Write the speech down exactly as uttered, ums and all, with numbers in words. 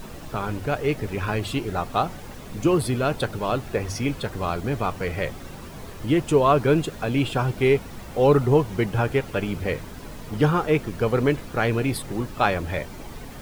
पाकिस्तान का एक रिहायशी इलाका जो ज़िला चकवाल तहसील चकवाल में वाक़ है। ये चोआगंज अली शाह के ओरढोक बिड्ढा के करीब है। यहाँ एक गवर्नमेंट प्राइमरी स्कूल कायम है।